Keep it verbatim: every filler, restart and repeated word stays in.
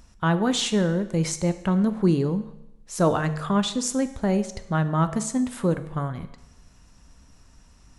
I was sure they stepped on the wheel, so I cautiously placed my moccasined foot upon it.